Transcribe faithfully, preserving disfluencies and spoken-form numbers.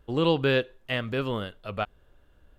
a little bit ambivalent about